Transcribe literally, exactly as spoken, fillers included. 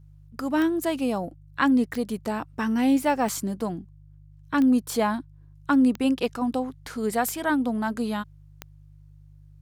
गोबां जायगायाव आंनि क्रेडिटआ बाङाइ जागासिनो दं। आं मिथिया आंनि बेंक एकाउन्टाव थोजासे रां दं ना गैया।